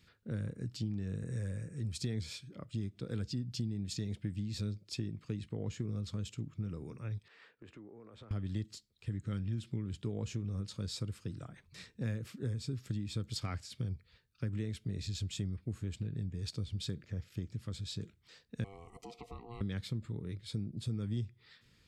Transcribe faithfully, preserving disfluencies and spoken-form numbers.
øh, dine øh, investeringsobjekter, eller dine investeringsbeviser til en pris på over syv hundrede og halvtreds tusind eller under. Ikke? Hvis du er under, så har vi lidt, kan vi gøre en lille smule. Hvis du er over syv hundrede og halvtreds, så er det fri leg. Øh, fordi så betragtes man reguleringsmæssigt som semiprofessionel investor, som selv kan fægte for sig selv. Øh, og det skal folk være opmærksom på. Ikke? Så, så når vi